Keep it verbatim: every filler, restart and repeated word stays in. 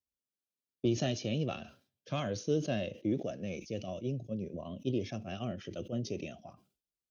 比赛前一晚，查尔斯在旅馆内接到英国女王伊丽莎白二世的关切电话。